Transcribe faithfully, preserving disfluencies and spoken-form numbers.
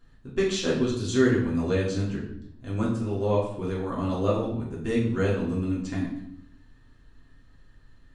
The big shed was deserted when the lads entered and went to the loft where they were on a level with the big red aluminum tank.